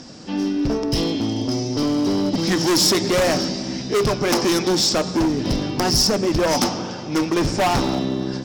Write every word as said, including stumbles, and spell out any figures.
O que você quer, eu não pretendo saber, mas é melhor não blefar.